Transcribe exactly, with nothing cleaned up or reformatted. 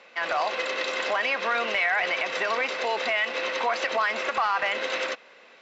handle. Plenty of room there, and the auxiliary spool pin. Of course, it winds the bobbin.